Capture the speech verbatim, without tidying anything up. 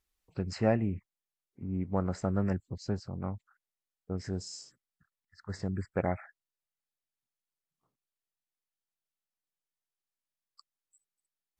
potencial y, y bueno, están en el proceso, ¿no? Entonces, es cuestión de esperar.